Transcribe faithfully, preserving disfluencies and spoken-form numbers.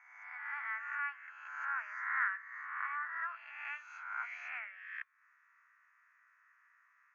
and when I'm trying to enjoy a snack, I have no intention of sharing.